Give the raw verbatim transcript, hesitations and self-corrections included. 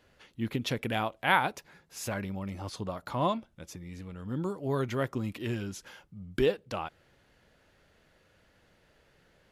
You can check it out at Saturday Morning Hustle dot com. That's an easy one to remember. Or a direct link is bit dot